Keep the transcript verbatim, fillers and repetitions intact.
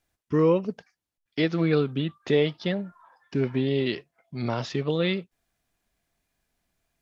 proved it will be taken to be massively